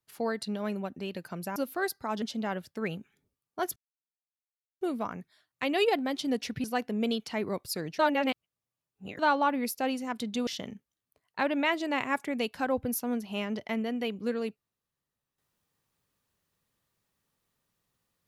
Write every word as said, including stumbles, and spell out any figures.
forward to knowing what data comes out. So the first project mentioned out of three. Let's move on. I know you had mentioned the trapeze like the mini tightrope surge. Here, a lot of your studies have to do with it. I would imagine that after they cut open someone's hand and then they literally